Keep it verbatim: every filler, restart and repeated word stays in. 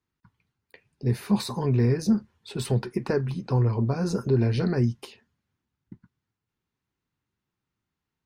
Les forces anglaises se sont établies dans leur base de la Jamaïque.